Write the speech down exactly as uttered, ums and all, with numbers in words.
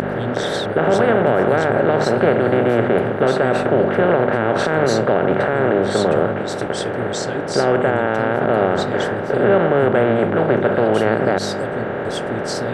แล้วเขาก็ยังบอกว่าเราสังเกตดูดีๆสิเราจะผูกเชือกรองเท้าข้างหนึ่งก่อนอีกข้างหนึ่งเสมอเราจะเอื้อมมือไปหยิบลูกบิดประตูเนี่ยแบบ